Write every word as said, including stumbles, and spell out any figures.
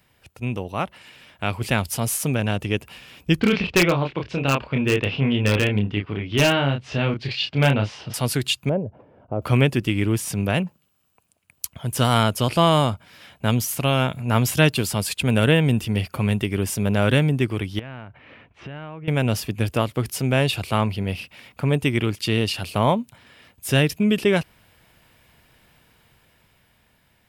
хатан дуугаар хүлээн авч сонссон байна. Тэгээд нэвтрүүлэгтэйгээ холбогдсон та бүхэндээ дахин энэ орой мэндийг хүргье. За үзэгчд маань бас сонсогчд маань комментүүдийг ирүүлсэн байна. За золоо намсраа намсрааж сонсогч маань орой мэнд хэмээх комментиг ирүүлсэн байна. Орой мэндийг хүргье. За огийн маань бас биднэртэй холбогдсон байна. Шалом хэмээх комментиг ирүүлжээ. Шалом. За Эрдэнэ билег